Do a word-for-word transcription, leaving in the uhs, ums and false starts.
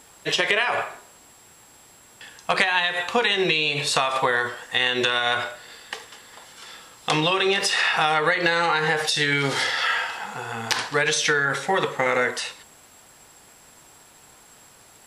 and check it out. Okay, I have put in the software and uh, I'm loading it. Uh, right now I have to uh, register for the product.